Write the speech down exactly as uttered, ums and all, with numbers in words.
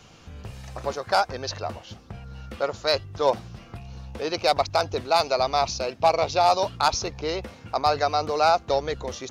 Appoggio acá e mezclamos. Perfecto. Vedete che è abbastanza blanda la massa. El pan rallado hace que amalgamándola tome consistencia.